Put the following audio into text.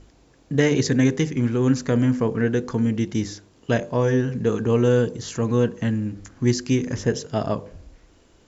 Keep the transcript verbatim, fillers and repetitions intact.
There is a negative influence coming from other commodities like oil. The dollar is stronger and risky assets are out.